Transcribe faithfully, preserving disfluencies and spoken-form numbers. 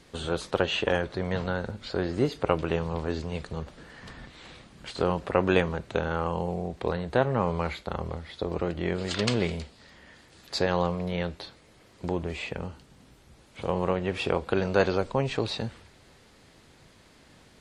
Застращают именно, что здесь проблемы возникнут, что проблемы-то у планетарного масштаба, что вроде у Земли в целом нет будущего, что вроде все, календарь закончился,